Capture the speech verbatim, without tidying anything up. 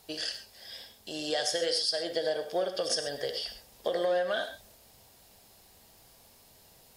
y hacer eso, salir del aeropuerto al cementerio. Por lo demás,